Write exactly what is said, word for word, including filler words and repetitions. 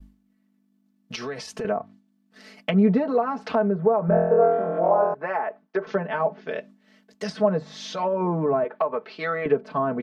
dressed it up. And you did last time as well. Methodology was that different outfit. But this one is so like of a period of time. We